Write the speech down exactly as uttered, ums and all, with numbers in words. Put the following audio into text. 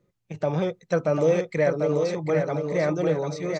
estamos eh, tratando de crear negocios, bueno, estamos creando negocios